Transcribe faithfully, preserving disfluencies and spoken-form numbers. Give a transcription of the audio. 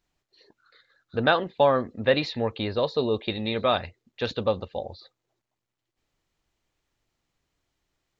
The mountain farm Vetty Smorky is also located nearby, just above the falls.